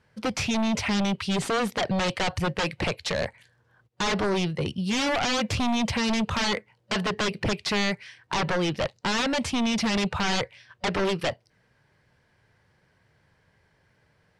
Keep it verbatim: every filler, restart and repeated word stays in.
the teeny tiny pieces that make up the big picture. I believe that you are a teeny tiny part of the big picture. I believe that I'm a teeny tiny part. I believe that